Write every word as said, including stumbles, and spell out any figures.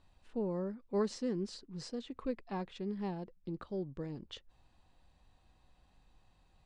For or since was such a quick action had in Cold Branch.